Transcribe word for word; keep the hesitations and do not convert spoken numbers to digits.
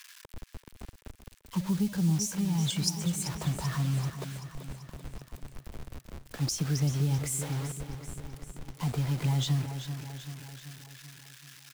Vous pouvez commencer à ajuster certains paramètres, comme si vous aviez accès à des réglages